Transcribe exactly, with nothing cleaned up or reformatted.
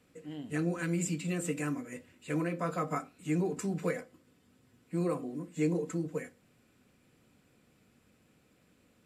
Yango M E C Tina Segamabe, Yango Pakapa, Yango two poya. Yuramu, Yango two poya.